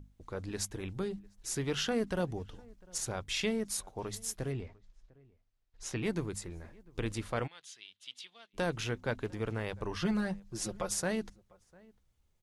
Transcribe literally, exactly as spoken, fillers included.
для стрельбы совершает работу, сообщает скорость стреле. Следовательно, при деформации тетива, так же как и дверная пружина, запасает